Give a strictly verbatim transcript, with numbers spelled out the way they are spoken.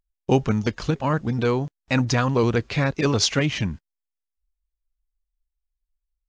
Open the clip art window, and download a cat illustration.